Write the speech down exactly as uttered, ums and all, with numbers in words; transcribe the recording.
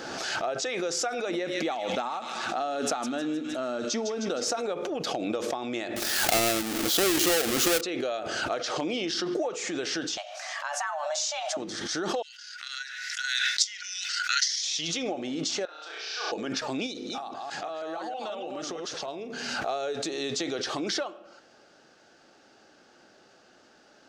呃，这个三个也表达呃咱们呃救恩的三个不同的方面。嗯、呃，所以说我们说这个呃诚意是过去的事情啊，在我们信主之后，呃基督洗净我们一切的罪，是我们诚意啊。呃，然后呢，我们说成呃这这个成圣。